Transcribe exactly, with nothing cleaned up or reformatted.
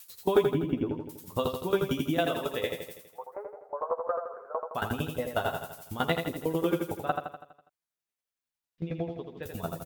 স্কৈ দি দিলো ঘস্কৈ দি দিয়া লগতে পানী এটা মানে ওপৰলৈ পকাত খিনি মোৰ চকুতে সোমালে